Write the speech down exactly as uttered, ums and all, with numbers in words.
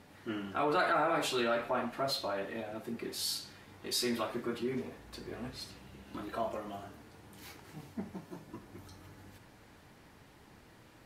Mm. I was I'm actually like quite impressed by it. Yeah, I think it's it seems like a good unit, to be honest. And you can't put them on.